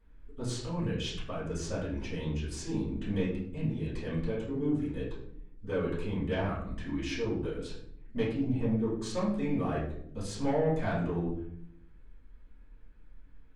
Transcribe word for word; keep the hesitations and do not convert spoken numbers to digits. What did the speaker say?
astonished by the sudden change of scene to make any attempt at removing it, though it came down to his shoulders, making him look something like a small candle